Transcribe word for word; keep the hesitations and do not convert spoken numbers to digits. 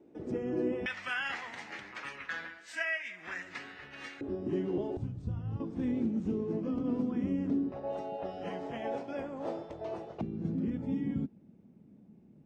Say when you want to talk things over when you feel the blue. If you